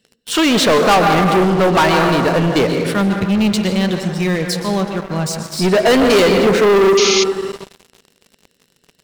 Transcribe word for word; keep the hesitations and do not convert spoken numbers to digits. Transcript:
岁首到年终都满有你的恩典。From the beginning to the end of the year, it's full of your blessings. 你的恩典就是